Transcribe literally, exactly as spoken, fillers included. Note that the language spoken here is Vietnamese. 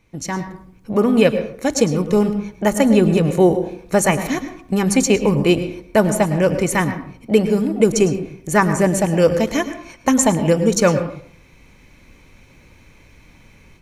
phần trăm. Bộ Nông nghiệp Phát triển Nông thôn đặt ra nhiều nhiệm vụ và giải pháp nhằm duy trì ổn định tổng sản lượng thủy sản, định hướng điều chỉnh, giảm dần sản lượng khai thác, tăng sản lượng nuôi trồng.